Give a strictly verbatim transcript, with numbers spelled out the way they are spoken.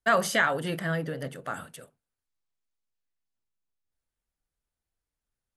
然后我下午就可以看到一堆人在酒吧喝酒。